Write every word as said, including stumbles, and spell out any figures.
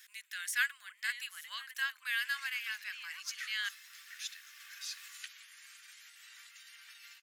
नितळसाण म्हणटा ती वखदाक मेळना मरे ह्या वेपारी जिल्ल्यांत.